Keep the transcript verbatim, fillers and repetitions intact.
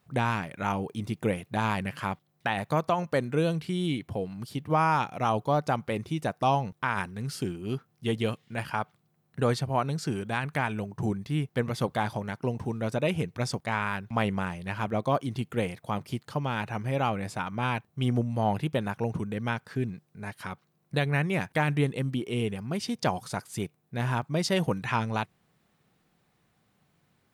ได้เราอินทิเกรตได้นะครับแต่ก็ต้องเป็นเรื่องที่ผมคิดว่าเราก็จำเป็นที่จะต้องอ่านหนังสือเยอะๆนะครับโดยเฉพาะหนังสือด้านการลงทุนที่เป็นประสบการณ์ของนักลงทุนเราจะได้เห็นประสบการณ์ใหม่ๆนะครับแล้วก็อินทิเกรตความคิดเข้ามาทำให้เราเนี่ยสามารถมีมุมมองที่เป็นนักลงทุนได้มากขึ้นนะครับดังนั้นเนี่ยการเรียน เอ็ม บี เอ เนี่ยไม่ใช่จอกศักดิ์สิทธิ์นะครับไม่ใช่หนทางลัด